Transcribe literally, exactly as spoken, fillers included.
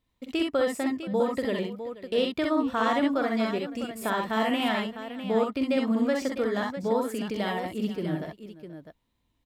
Fifty per cent ബോട്ടുകളിൽ ഏറ്റവും ഭാരം കുറഞ്ഞ വ്യക്തി സാധാരണയായി ബോട്ടിന്റെ മുൻവശത്തുള്ള ബോ സീറ്റിലാണ് ഇരിക്കുന്നത്.